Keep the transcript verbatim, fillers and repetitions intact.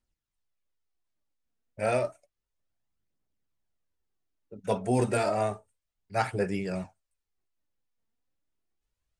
اه، الدبور ده، اه. نحلة دي، اه.